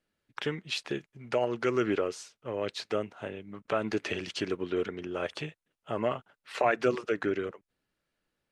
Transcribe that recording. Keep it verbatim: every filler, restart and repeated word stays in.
İklim işte dalgalı biraz. O açıdan hani ben de tehlikeli buluyorum illaki. Ama faydalı da görüyorum.